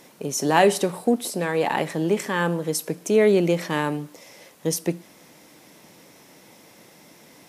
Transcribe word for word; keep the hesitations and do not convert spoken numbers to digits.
is luister goed naar je eigen lichaam. Respecteer je lichaam. Respecteer